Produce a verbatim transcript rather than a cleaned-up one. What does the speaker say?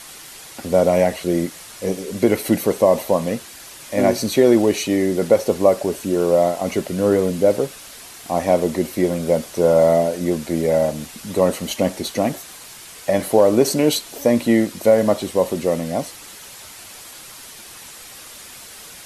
that I actually, a bit of food for thought for me. And mm. I sincerely wish you the best of luck with your uh, entrepreneurial endeavor. I have a good feeling that uh, you'll be um, going from strength to strength. And for our listeners, thank you very much as well for joining us.